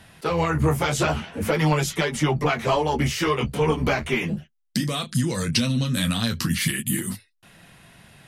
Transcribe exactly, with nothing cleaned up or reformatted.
Don't worry, Professor. If anyone escapes your black hole, I'll be sure to pull them back in. Bebop, you are a gentleman, and I appreciate you.